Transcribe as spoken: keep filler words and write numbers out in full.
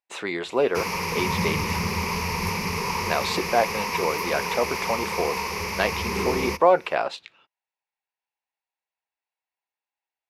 Three years later, aged eighty. Now sit back and enjoy the October twenty-fourth, nineteen forty-eight broadcast